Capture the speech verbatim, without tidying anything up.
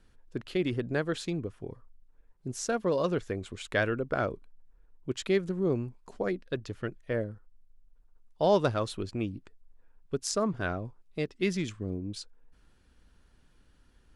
that Katy had never seen before, and several other things were scattered about, which gave the room quite a different air. All the house was neat, but somehow Aunt Izzie's rooms